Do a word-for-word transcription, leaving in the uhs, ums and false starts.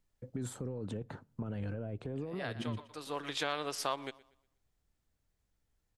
bir soru olacak bana göre. Belki de zorlar. Yani çok da zorlayacağını da sanmıyorum.